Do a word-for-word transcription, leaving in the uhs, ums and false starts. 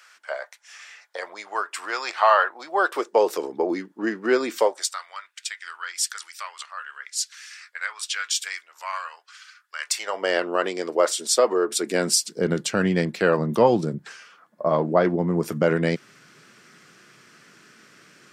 pack. And we worked really hard. We worked with both of them, but we, we really focused on one particular race because we thought it was a harder race. And that was Judge Dave Navarro, Latino man running in the western suburbs against an attorney named Carolyn Golden, a white woman with a better name.